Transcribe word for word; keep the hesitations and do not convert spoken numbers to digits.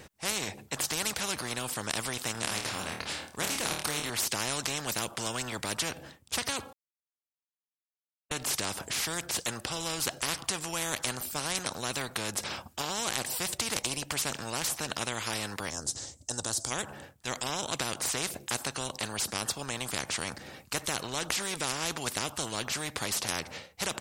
Hey, it's Danny Pellegrino from Everything Iconic. Ready to upgrade your style game without blowing your budget? Check out good stuff, shirts and polos, activewear, and fine leather goods, all at fifty to eighty percent less than other high-end brands. And the best part? They're all about safe, ethical, and responsible manufacturing. Get that luxury vibe without the luxury price tag. Hit up